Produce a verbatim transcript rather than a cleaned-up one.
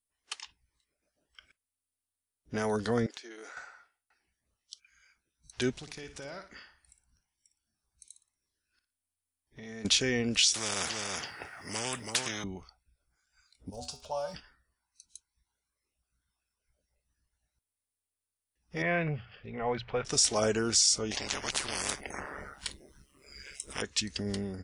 Now we're going to duplicate that and change the, the mode to multiply. And you can always play with the sliders so you can get what you want. In fact, you can